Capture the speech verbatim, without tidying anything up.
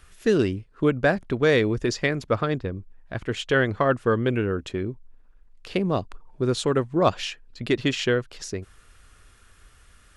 Philly, who had backed away with his hands behind him after staring hard for a minute or two, came up with a sort of rush to get his share of kissing.